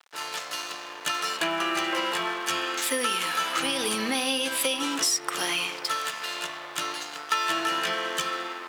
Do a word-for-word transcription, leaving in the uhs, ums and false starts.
Though you really made things quiet.